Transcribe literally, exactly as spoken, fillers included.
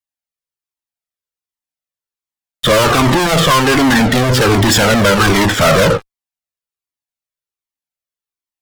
So our company was founded in nineteen seventy-seven by my late father.